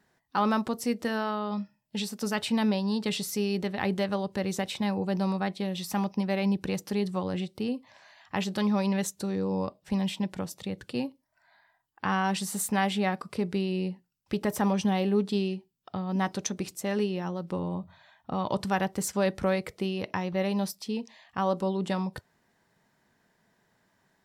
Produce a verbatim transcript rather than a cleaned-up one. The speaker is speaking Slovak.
ale mám pocit, že sa to začína meniť a že si aj developeri začínajú uvedomovať, že samotný verejný priestor je dôležitý a že do ňoho investujú finančné prostriedky a že sa snažia ako keby pýtať sa možno aj ľudí na to, čo by chceli, alebo otvárať tie svoje projekty aj verejnosti alebo ľuďom,